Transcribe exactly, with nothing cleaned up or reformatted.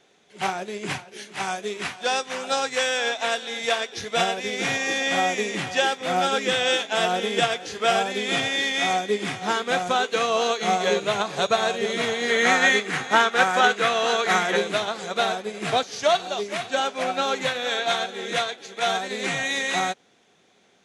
علی علی جوونای علی اکبری جوونای علی اکبری همه فدایی رهبری همه فدایی رهبری ماشاءالله جوونای علی اکبری